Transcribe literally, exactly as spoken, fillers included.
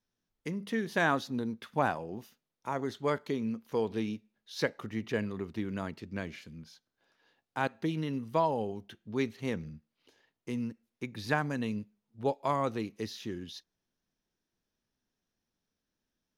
In two thousand twelve, I was working for the Secretary General of the United Nations. I'd been involved with him in examining what are the issues